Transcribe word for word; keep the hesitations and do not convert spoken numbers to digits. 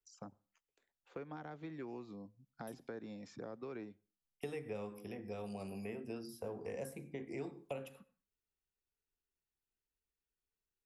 Nossa, foi maravilhoso a experiência, eu adorei. Que legal, que legal, mano. Meu Deus do céu. É assim, eu praticamente